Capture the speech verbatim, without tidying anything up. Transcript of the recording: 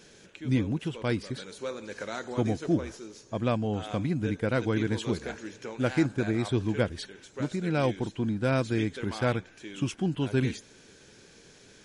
ni en muchos países como Cuba. Hablamos también de Nicaragua y Venezuela. La gente de esos lugares no tiene la oportunidad de expresar sus puntos de vista.